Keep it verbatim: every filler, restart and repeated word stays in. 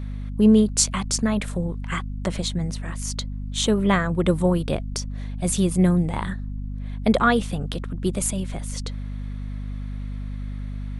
We meet at nightfall at the Fisherman's Rest. Chauvelin would avoid it, as he is known there, and I think it would be the safest.